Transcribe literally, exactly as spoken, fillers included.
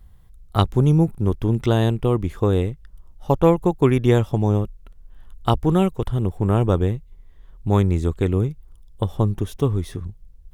আপুনি মোক নতুন ক্লায়েণ্টৰ বিষয়ে সতৰ্ক কৰি দিয়াৰ সময়ত আপোনাৰ কথা নুশুনাৰ বাবে মই নিজকে লৈ অসন্তুষ্ট হৈছোঁ।